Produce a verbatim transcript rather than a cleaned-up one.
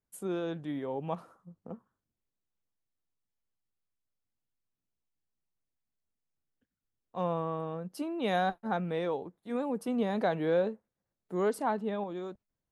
是旅游吗？嗯，今年还没有，因为我今年感觉，比如说夏天，我就